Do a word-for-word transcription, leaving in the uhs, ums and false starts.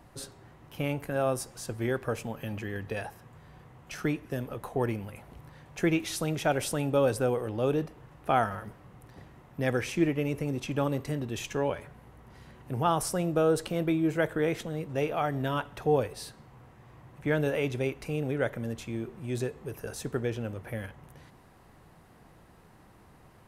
can cause severe personal injury or death. Treat them accordingly. Treat each slingshot or sling bow as though it were loaded firearm. Never shoot at anything that you don't intend to destroy. And while sling bows can be used recreationally, they are not toys. If you're under the age of eighteen, we recommend that you use it with the supervision of a parent.